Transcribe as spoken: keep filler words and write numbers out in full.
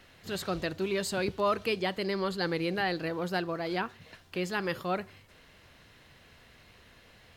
Nuestros contertulios hoy porque ya tenemos la merienda del Rebós de Alboraya, que es la mejor